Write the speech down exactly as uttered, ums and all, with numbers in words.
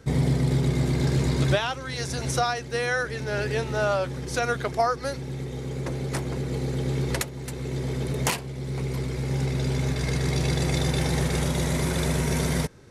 The battery is inside there in the in the center compartment.